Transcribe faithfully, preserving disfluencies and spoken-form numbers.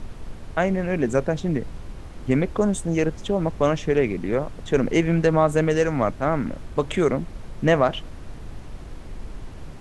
Aynen öyle. Zaten şimdi yemek konusunda yaratıcı olmak bana şöyle geliyor. Atıyorum evimde malzemelerim var, tamam mı? Bakıyorum ne var?